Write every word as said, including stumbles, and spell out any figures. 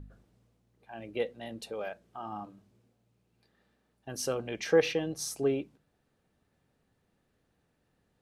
kind of getting into it. Um, and so nutrition, sleep,